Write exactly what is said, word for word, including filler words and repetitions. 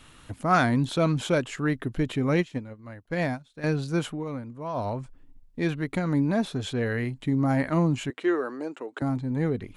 find some such recapitulation of my past as this will involve is becoming necessary to my own secure mental continuity.